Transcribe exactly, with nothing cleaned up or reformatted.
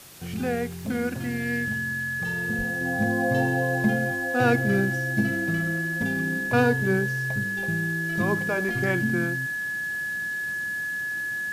schlägt für dich. Agnes, Agnes, doch deine Kälte